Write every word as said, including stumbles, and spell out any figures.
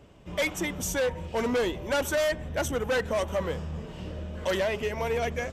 eighteen percent on a million. You know what I'm saying? That's where the red card come in. Oh, y'all ain't getting money like that?